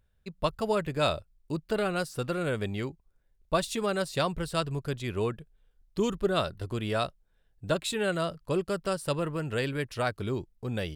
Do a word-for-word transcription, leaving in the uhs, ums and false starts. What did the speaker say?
పక్కవాటుగా ఉత్తరాన southern avenue, పశ్చిమాన Shyamprasad Mukherjee road, తూర్పున ధకురియా, దక్షిణాన కోల్కతా సబర్బన్ రైల్వే ట్రాకులు ఉన్నాయి.